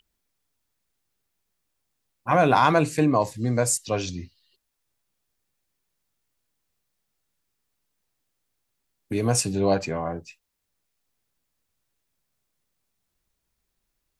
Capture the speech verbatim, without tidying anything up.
عمل عمل فيلم او فيلمين بس تراجيدي. بيمثل دلوقتي اه عادي.